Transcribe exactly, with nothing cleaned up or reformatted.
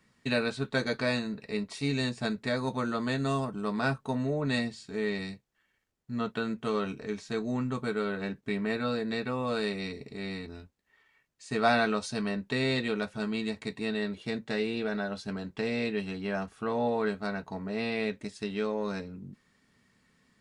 Mira, resulta que acá en, en Chile, en Santiago por lo menos, lo más común es, eh, no tanto el, el segundo, pero el primero de enero eh, el- se van a los cementerios, las familias que tienen gente ahí van a los cementerios, y llevan flores, van a comer, qué sé yo, eh,